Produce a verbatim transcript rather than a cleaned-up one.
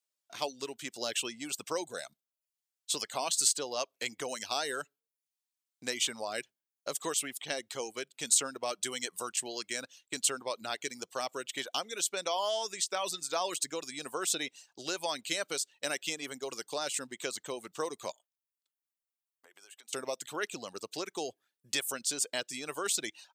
how little people actually use the program. So the cost is still up and going higher nationwide. Of course, we've had COVID, concerned about doing it virtual again, concerned about not getting the proper education. I'm going to spend all these thousands of dollars to go to the university, live on campus, and I can't even go to the classroom because of COVID protocol. Maybe there's concern about the curriculum or the political differences at the university.